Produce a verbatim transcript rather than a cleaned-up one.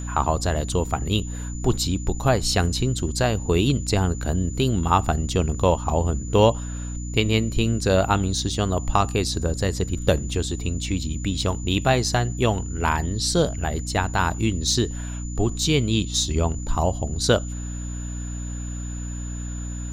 好好再来做反应，不急不快，想清楚再回应，这样肯定麻烦就能够好很多。天天听着阿明师兄的 Podcast 的，在这里等就是听趋吉避凶。礼拜三用蓝色来加大运势，不建议使用桃红色。